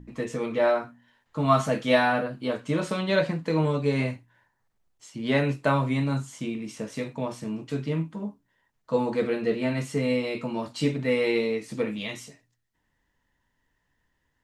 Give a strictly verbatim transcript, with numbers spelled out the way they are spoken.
¿viste? Se ya como a saquear. Y al tiro, según yo, la gente como que, si bien estamos viendo en civilización como hace mucho tiempo, como que prenderían ese como chip de supervivencia.